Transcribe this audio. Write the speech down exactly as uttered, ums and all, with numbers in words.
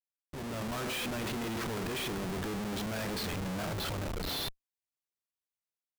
in the March nineteen eighty-four edition of the Good News magazine, and that was when it was